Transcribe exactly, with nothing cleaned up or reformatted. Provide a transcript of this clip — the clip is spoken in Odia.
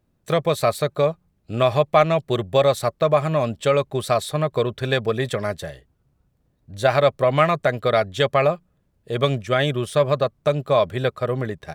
କ୍ଷତ୍ରପ ଶାସକ ନହପାନ ପୂର୍ବର ସାତବାହନ ଅଞ୍ଚଳକୁ ଶାସନ କରୁଥିଲେ ବୋଲି ଜଣାଯାଏ, ଯାହାର ପ୍ରମାଣ ତାଙ୍କ ରାଜ୍ୟପାଳ ଏବଂ ଜ୍ୱାଇଁ ଋଷଭଦତ୍ତଙ୍କ ଅଭିଲେଖରୁ ମିଳିଥାଏ ।